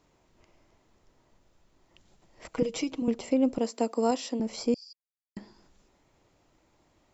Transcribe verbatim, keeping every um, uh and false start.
включить мультфильм простоквашино все серии